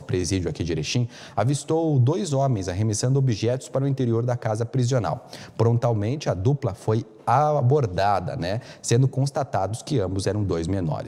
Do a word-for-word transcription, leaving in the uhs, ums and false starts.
O presídio aqui de Erechim avistou dois homens arremessando objetos para o interior da casa prisional. Prontamente, a dupla foi abordada, né, sendo constatados que ambos eram dois menores.